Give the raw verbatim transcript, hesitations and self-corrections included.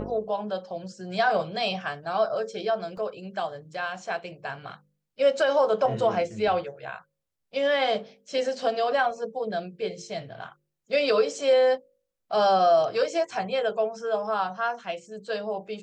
目光的同时，你要有内涵，然后而且要能够引导人家下订单嘛，因为最后的动作还是要有呀。嗯嗯因为其实纯流量是不能变现的啦，因为有一些呃有一些产业的公司的话，它还是最后必须